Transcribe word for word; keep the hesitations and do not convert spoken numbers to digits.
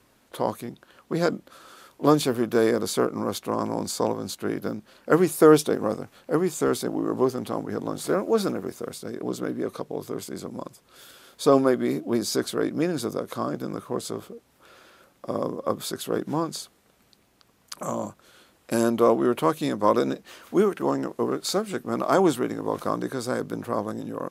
talking. We had lunch every day at a certain restaurant on Sullivan Street, and every Thursday, rather, every Thursday we were both in town, we had lunch there. It wasn't every Thursday. It was maybe a couple of Thursdays a month. So maybe we had six or eight meetings of that kind in the course of, uh, of six or eight months. Uh, and uh, we were talking about it, and we were going over subject matter. I was reading about Gandhi because I had been traveling in Europe.